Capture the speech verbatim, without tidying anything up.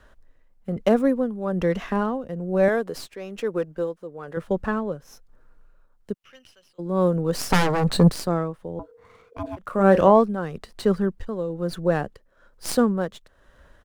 and everyone wondered how and where the stranger would build the wonderful palace. The princess alone was silent and sorrowful, and had cried all night till her pillow was wet, so much